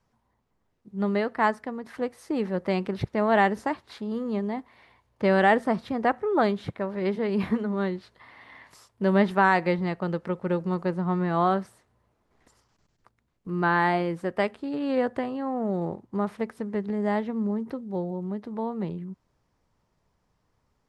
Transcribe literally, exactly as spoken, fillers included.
No meu caso, que é muito flexível. Tem aqueles que tem horário certinho, né? Tem horário certinho até pro lanche, que eu vejo aí numas, numas vagas, né? Quando eu procuro alguma coisa home office. Mas até que eu tenho uma flexibilidade muito boa, muito boa mesmo.